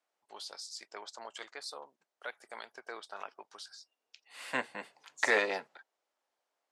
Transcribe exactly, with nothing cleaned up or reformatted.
pupusas. Si te gusta mucho el queso, prácticamente te gustan las pupusas. Qué bien.